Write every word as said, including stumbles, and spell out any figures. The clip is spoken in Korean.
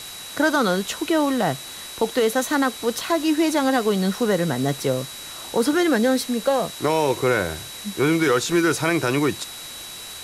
그러던 어느 초겨울날 복도에서 산악부 차기 회장을 하고 있는 후배를 만났죠. 어, 선배님 안녕하십니까? 어, 그래. 요즘도 열심히들 산행 다니고 있지.